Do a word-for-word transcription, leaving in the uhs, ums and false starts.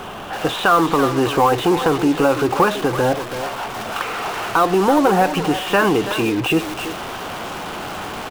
a sample of this writing. Some people have requested that. I'll be more than happy to send it to you. Just